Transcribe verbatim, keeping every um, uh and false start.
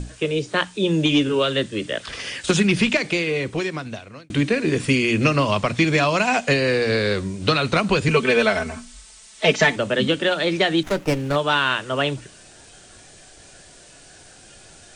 accionista individual de Twitter. Esto significa que puede mandar, ¿no?, en Twitter y decir, no, no, a partir de ahora eh, Donald Trump puede decir lo que le dé la gana. Exacto, pero yo creo, él ya ha dicho que no va, no va a influir